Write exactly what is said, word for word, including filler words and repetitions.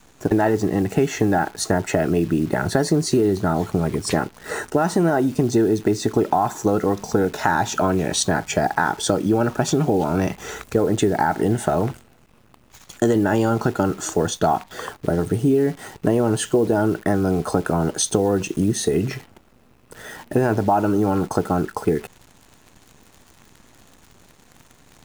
then that is an indication that Snapchat may be down. So as you can see, it is not looking like it's down. The last thing that you can do is basically offload or clear cache on your Snapchat app. So you want to press and hold on it, go into the app info, and then now you want to click on force stop right over here. Now you want to scroll down and then click on storage usage. And then at the bottom, you want to click on clear cache.